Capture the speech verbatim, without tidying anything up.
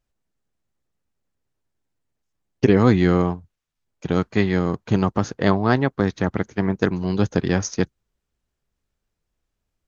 Creo yo, creo que yo, que no pasa, en un año pues ya prácticamente el mundo estaría